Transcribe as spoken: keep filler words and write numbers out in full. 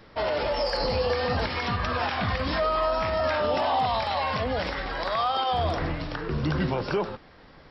눈빛 봤어?